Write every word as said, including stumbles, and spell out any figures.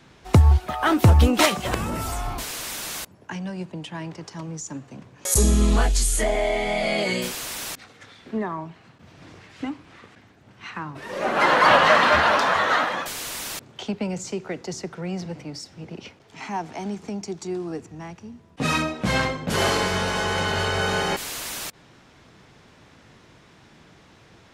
I'm fucking gay. I know you've been trying to tell me something. What you say? No. No? How? Keeping a secret disagrees with you, sweetie. Have anything to do with Maggie?